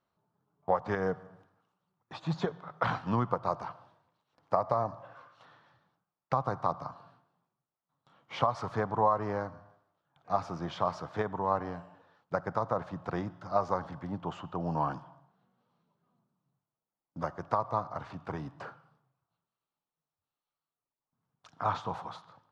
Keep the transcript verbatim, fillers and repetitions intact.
Poate, știți ce? Nu uit pe tata. Tata, tata e tata. șase februarie, astăzi e șase februarie, dacă tata ar fi trăit, azi ar fi plinit o sută unu ani. Dacă tata ar fi trăit. Asta a fost.